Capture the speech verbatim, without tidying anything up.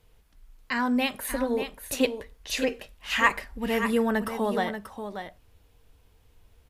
Our next little Our next tip, little trick, tip, hack, whatever hack, you want to call it.